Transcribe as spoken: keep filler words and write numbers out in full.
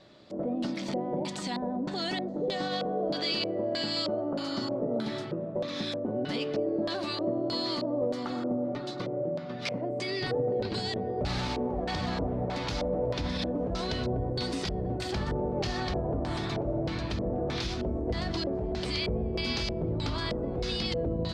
Time wouldn't show the you making the rule, 'cause you're nothing but love. So it wasn't to the fire. You said what you did, it wasn't you.